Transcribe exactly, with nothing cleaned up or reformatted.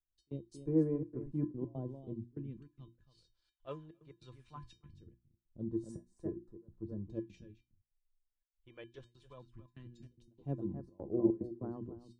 The experience of human life in brilliant colours only gives a flattering and deceptive representation. He may just as well pretend that the heavens are always cloudless,